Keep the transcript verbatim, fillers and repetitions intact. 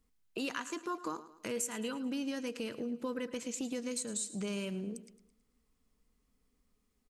Y hace poco eh, salió un vídeo de que un pobre pececillo de esos de...